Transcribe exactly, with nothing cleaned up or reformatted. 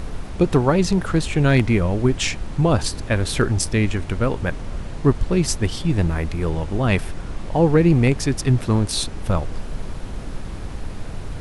But the rising Christian ideal, which must, at a certain stage of development, replace the heathen ideal of life, already makes its influence felt.